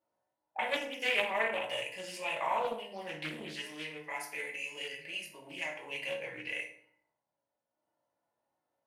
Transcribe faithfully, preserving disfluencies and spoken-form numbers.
I really be taking hard about that 'cause it's like all we wanna do is just live in prosperity and live in peace, but we have to wake up every day.